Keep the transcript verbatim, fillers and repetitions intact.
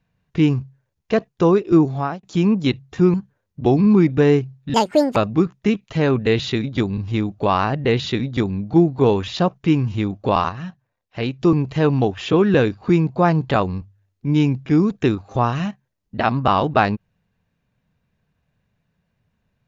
Phiên, cách tối ưu hóa chiến dịch thương, bốn mươi B, lời khuyên và bước tiếp theo để sử dụng hiệu quả. Để sử dụng Google Shopping hiệu quả, hãy tuân theo một số lời khuyên quan trọng. Nghiên cứu từ khóa, đảm bảo bạn